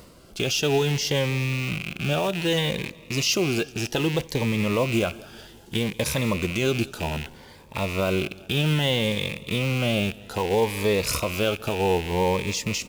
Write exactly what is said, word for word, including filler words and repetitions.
יש אירועים שהם מאוד, זה שוב, זה, זה תלוי בטרמינולוגיה, אם, איך אני מגדיר דיכאון, אבל אם, אם קרוב, חבר קרוב או איש משפחה,